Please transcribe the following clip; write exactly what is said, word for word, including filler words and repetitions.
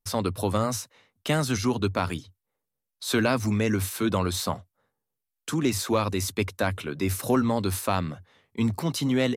de province, quinze jours de Paris. Cela vous met le feu dans le sang. Tous les soirs des spectacles, des frôlements de femmes, une continuelle